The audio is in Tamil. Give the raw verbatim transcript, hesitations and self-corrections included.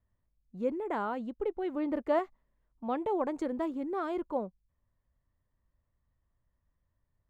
என்னடா இப்படி போய் விழுந்திருக்க? மண்டை உடைஞ்சிருந்தா என்ன ஆயிருக்கும்?